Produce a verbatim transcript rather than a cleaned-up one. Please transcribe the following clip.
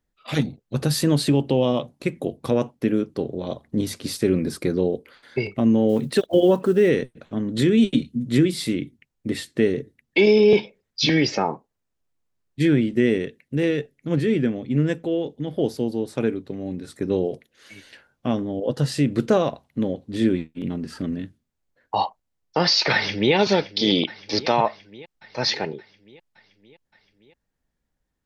はい。私の仕事は結構変わってるとは認識してるんですけど、ええ。あの、一応大枠で、あの、獣医、獣医師でして、ええ、獣医さん。獣医で、で、まあ獣医でも犬猫の方を想像されると思うんですけど、えあの、私、豚の獣医なんですよね。あ、確かに宮崎、豚。確かに。